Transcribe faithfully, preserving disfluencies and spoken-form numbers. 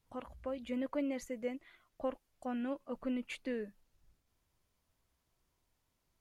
коркпой жөнөкөй нерседен корккону өкүнүчтүү.